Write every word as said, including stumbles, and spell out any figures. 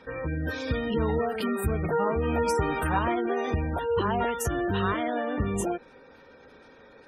You're working for the police and the private pirates and pilots.